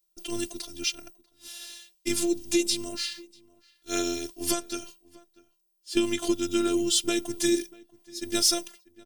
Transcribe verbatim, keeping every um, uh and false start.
tourner Côte Radio Show. Et vous, dès dimanche, euh, aux vingt heures, c'est au micro de Delahousse. Bah écoutez, c'est bien simple.